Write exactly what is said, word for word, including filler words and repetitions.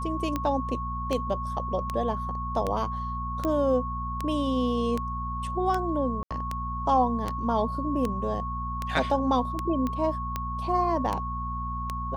จริง ๆ ตรงติด ติดแบบขับรถด้วยแหละค่ะ แต่ว่าคือมีช่วงหนึ่งอะ ตองอะเมาเครื่องบินด้วย ฮแต่ะ? ตองเมาเครื่องบินแค่ แค่แบบ